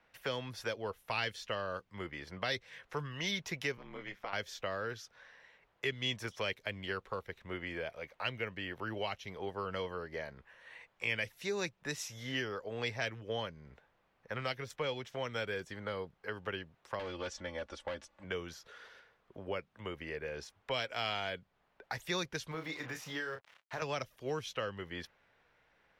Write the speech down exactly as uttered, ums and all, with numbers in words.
films that were five-star movies. And by for me to give a movie five stars, it means it's like a near-perfect movie that like I'm going to be rewatching over and over again. And I feel like this year only had one. And I'm not going to spoil which one that is, even though everybody probably listening at this point knows what movie it is. But uh, I feel like this movie this year had a lot of four-star movies.